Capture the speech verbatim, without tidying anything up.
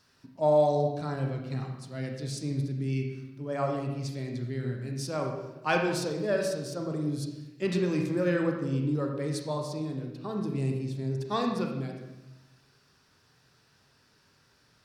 all kind of accounts, right? It just seems to be the way all Yankees fans revere him. And so I will say this, as somebody who's intimately familiar with the New York baseball scene, I know tons of Yankees fans, tons of Mets.